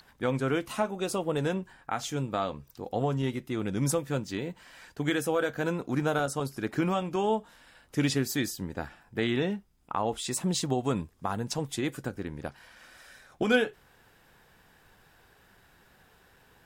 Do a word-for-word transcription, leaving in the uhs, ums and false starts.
명절을 타국에서 보내는 아쉬운 마음, 또 어머니에게 띄우는 음성편지, 독일에서 활약하는 우리나라 선수들의 근황도 들으실 수 있습니다. 내일 아홉 시 삼십오 분 많은 청취 부탁드립니다. 오늘